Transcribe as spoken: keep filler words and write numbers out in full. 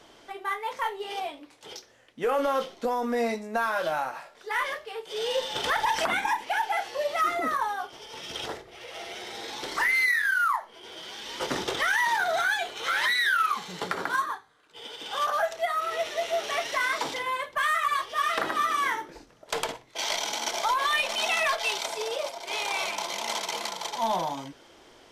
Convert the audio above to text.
Maneja bien. Yo no tomé nada. ¡Claro que sí! ¡Vas a tirar las cajas! ¡Cuidado! ¡Ah! ¡No! ¡Ay! ¡Ah! ¡Oh! ¡Oh, no! ¡Esto es un desastre! ¡Para! ¡Para! ¡Ay! ¡Mira lo que hiciste! Oh.